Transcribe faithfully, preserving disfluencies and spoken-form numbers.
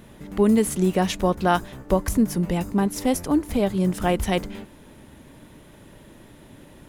Bundesligasportler, Boxen zum Bergmannsfest und Ferienfreizeit.